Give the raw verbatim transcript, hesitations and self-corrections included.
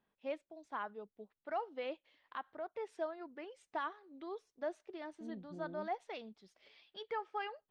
responsável por prover a proteção e o bem-estar dos, das crianças e dos Uhum. adolescentes. Então, foi um